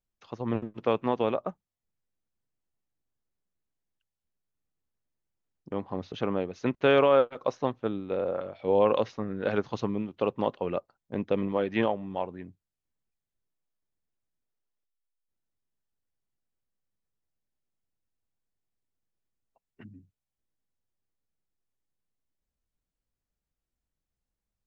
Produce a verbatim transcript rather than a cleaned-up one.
خصم منه تلات نقط ولا لأ؟ يوم خمستاشر مايو. بس انت ايه رأيك اصلا في الحوار اصلا ان الاهلي اتخصم منه تلات نقط او لا؟ انت من مؤيدين او من معارضين؟